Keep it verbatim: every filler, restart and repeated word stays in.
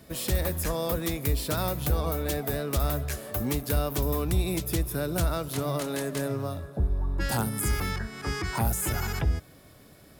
تاریک شب جان دلبر می جوانی تی طلب جان دلبر تنظیم حسن